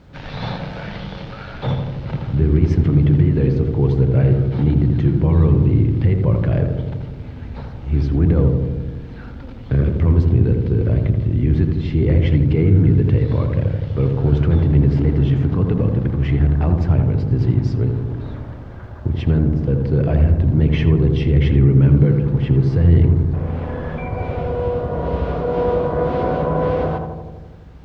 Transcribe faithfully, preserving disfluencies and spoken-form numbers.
The reason for me to be there is, of course, that I needed to borrow the tape archive. His widow uh, promised me that uh, I could use it. She actually gave me the tape archive, but of course twenty minutes later she forgot about it because she had Alzheimer's disease, right? Which meant that uh, I had to make sure that she actually remembered what she was saying.